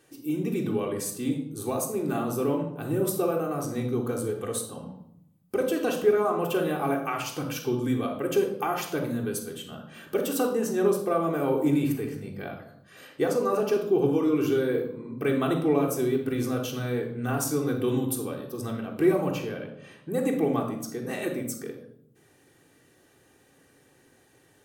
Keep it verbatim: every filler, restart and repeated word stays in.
Individualisti s vlastným názorom a neustále na nás niekto ukazuje prstom. Prečo je tá špirála mlčania ale až tak škodlivá? Prečo je až tak nebezpečná? Prečo sa dnes nerozprávame o iných technikách? Ja som na začiatku hovoril, že pre manipuláciu je príznačné násilné donúcovanie, to znamená priamočiare, nediplomatické, neetické.